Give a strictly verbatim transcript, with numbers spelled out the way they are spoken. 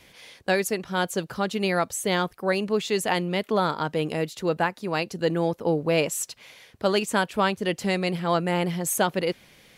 Those in parts of Codger up south, Greenbushes and Medlar are being urged to evacuate to the north or west. Police are trying to determine how a man has suffered it.